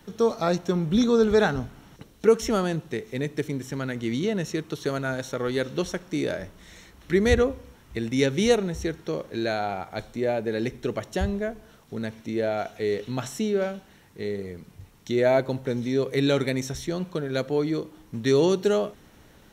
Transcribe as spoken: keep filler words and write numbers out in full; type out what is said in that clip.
a este ombligo del verano. Próximamente, en este fin de semana que viene, ¿cierto?, se van a desarrollar dos actividades. Primero, el día viernes, ¿cierto?, la actividad de la electropachanga, una actividad eh, masiva eh, que ha comprendido en la organización con el apoyo de otro